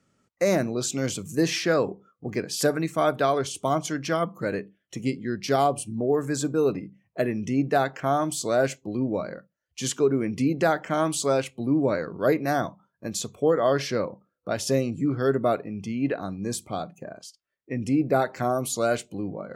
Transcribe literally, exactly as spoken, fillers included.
And listeners of this show will get a seventy-five dollars sponsored job credit to get your jobs more visibility at Indeed.com slash Blue Wire. Just go to Indeed.com slash Blue Wire right now and support our show by saying you heard about Indeed on this podcast. Indeed.com slash Blue Wire.